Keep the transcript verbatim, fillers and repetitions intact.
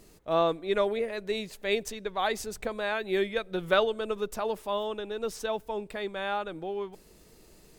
Um, you know, we had these fancy devices come out. You know, you got the development of the telephone, and then the cell phone came out, and boy,